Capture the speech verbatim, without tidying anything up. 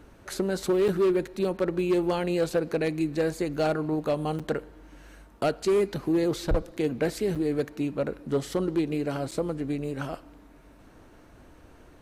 में सोए हुए व्यक्तियों पर भी ये वाणी असर करेगी, जैसे गारुड़ का मंत्र अचेत हुए उस सर्प के डसे हुए व्यक्ति पर, जो सुन भी नहीं रहा, समझ भी नहीं रहा,